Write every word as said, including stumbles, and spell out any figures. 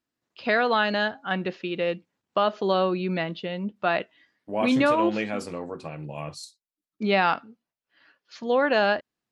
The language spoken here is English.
Carolina undefeated. Buffalo you mentioned, but Washington we know only has an overtime loss. Yeah. Florida